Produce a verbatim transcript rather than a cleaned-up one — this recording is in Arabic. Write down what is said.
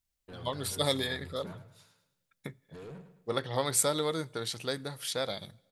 الحوار مش سهل يعني فعلا. ايه. بقول لك الحوار مش سهل برضه، انت مش هتلاقي ده في الشارع يعني.